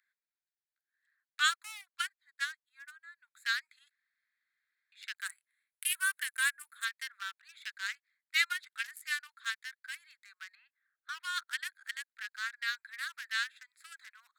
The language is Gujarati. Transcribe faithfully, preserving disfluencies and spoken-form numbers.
પાકો ઉપર થતા ઈયળોના નુકસાનથી શકાય કેવા પ્રકારનું ખાતર વાપરી શકાય તેમજ અળસિયાનું ખાતર કઈ રીતે બને આવા અલગ અલગ પ્રકારના ઘણા બધા સંશોધનો